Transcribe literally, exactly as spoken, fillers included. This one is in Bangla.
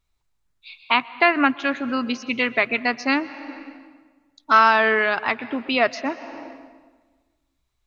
একটা মাত্র শুধু বিস্কিটের প্যাকেট আছে, আর একটা টুপি আছে।